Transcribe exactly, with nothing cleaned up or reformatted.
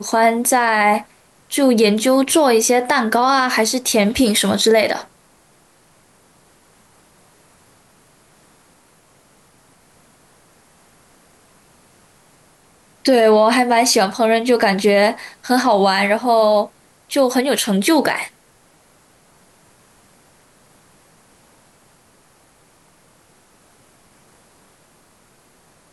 喜欢在就研究做一些蛋糕啊，还是甜品什么之类的。对，我还蛮喜欢烹饪，就感觉很好玩，然后就很有成就感。